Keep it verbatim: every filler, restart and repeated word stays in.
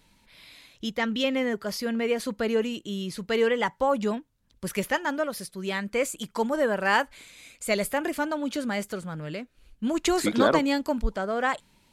Y también en educación media superior y, y superior el apoyo pues que están dando a los estudiantes y cómo de verdad se le están rifando a muchos maestros, Manuel, ¿eh? Muchos sí, claro. no tenían computadora